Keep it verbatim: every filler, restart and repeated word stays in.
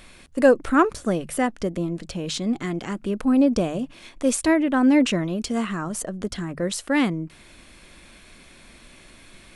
The goat promptly accepted the invitation, and at the appointed day, they started on their journey to the house of the tiger's friend.